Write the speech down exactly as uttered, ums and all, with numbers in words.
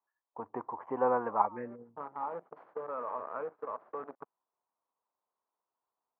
كنت الكوكتيل انا اللي بعمله. أنا عارف الصورة، عرفت الأسرار دي.